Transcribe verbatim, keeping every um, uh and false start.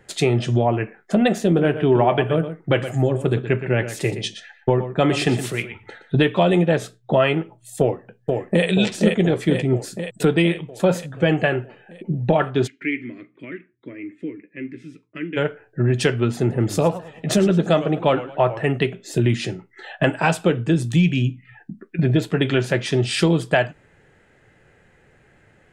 exchange wallet, something similar to Robinhood, but more for the crypto exchange, or commission-free. So they're calling it as CoinFort. Uh, let's look into a few things. So they first went and bought this trademark called CoinFort, and this is under Richard Wilson himself. It's under the company called Authentic Solution. And as per this D D, this particular section shows that